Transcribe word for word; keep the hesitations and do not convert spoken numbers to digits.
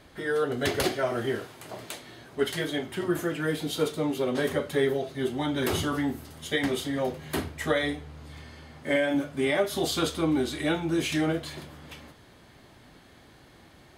here and the makeup counter here, which gives him two refrigeration systems and a makeup table, his window, his serving stainless steel tray. And the Ansell system is in this unit.